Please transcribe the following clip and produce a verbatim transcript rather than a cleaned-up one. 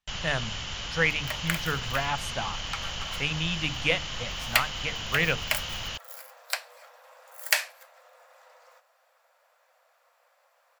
them trading future draft stock. They need to get picks, not get rid of them.